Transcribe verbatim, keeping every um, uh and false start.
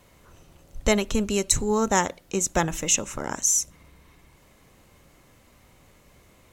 then it can be a tool that is beneficial for us.